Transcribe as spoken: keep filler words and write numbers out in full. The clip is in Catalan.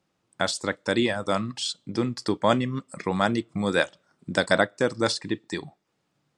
Es tractaria, doncs, d'un topònim romànic modern, de caràcter descriptiu.